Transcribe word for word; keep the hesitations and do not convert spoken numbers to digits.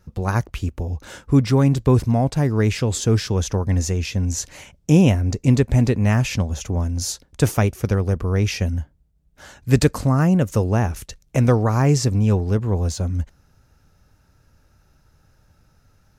Black people who joined both multiracial socialist organizations and independent nationalist ones to fight for their liberation. The decline of the left and the rise of neoliberalism